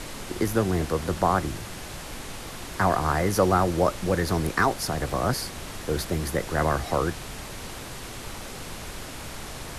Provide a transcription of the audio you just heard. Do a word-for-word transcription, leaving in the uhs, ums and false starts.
is the lamp of the body. Our eyes allow what, what is on the outside of us, those things that grab our heart,